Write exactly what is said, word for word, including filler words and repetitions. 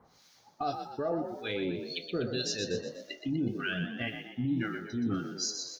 Off-Broadway, he produced "Immigrant" and "Inner Demons".